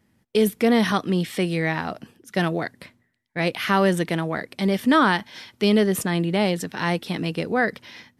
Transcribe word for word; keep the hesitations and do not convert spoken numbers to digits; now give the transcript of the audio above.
is going to help me figure out it's going to work, right? How is it going to work? And if not, at the end of this ninety days, if I can't make it work,